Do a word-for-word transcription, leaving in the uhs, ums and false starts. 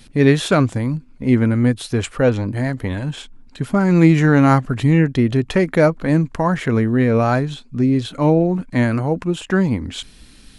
It is something, even amidst this present happiness, to find leisure and opportunity to take up and partially realize these old and hopeless dreams.